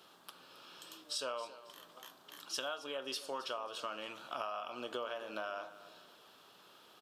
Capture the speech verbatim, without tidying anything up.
So, so now that we have these four jobs running, uh, I'm going to go ahead and uh,